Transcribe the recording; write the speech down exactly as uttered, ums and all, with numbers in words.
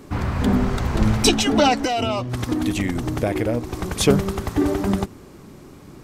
Did you back that up? Did you back it up, sir?